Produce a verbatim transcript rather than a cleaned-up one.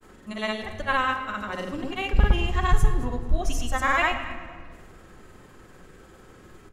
Ngayon letra ang kadalunay parehas ang grupo C side.